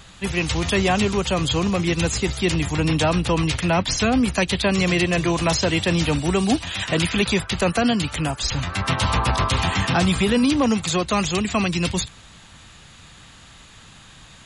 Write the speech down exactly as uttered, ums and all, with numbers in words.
Revrenvohitra ihany aloatra amin'izao no mamerina tsikelikely ny volana indraminy tao amin'ny Knaps mitaiky hatrany amerenandreo orinasa rehetra n'indrambola moa ny filakevim-pitantanany Knaps. Any ivelany manomboka izao atoandro izao ny famangina